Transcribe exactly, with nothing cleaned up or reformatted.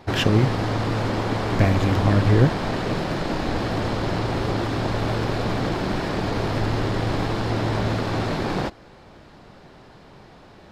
Actually, banking hard here.